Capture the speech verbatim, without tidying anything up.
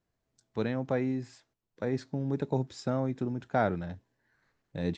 Porém, é um país, país com muita corrupção e tudo muito caro, né? É